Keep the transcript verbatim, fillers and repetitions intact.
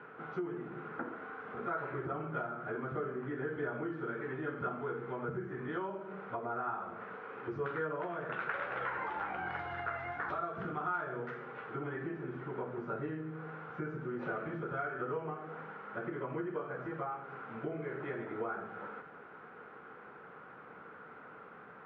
Chuji. Nataka kuitamka halmashauri zingine hivi ya mwisho, lakini ndiye mtambue kwamba sisi ndio baba lao. Busokelo oye. Baada ya kusema hayo, ndugu mwenyekiti, nishukuru kwa fursa hii. Sisi tulishapishwa tayari Dodoma, lakini kwa mujibu wa katiba mbunge pia ni diwani.